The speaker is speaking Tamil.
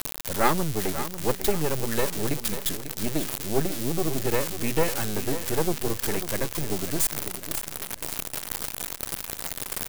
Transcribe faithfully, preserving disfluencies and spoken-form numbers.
ராமன் விடையில் ஒற்றை நிறமுள்ள ஒளிக்கீற்று. இது ஒளி ஊடுருவுகிற திட அல்லது திரவ பொருட்களை கடக்கும் பொழுது